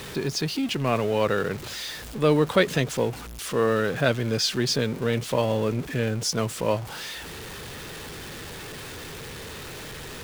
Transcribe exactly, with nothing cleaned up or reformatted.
It's a huge amount of water, and though we're quite thankful for having this recent rainfall and, and snowfall,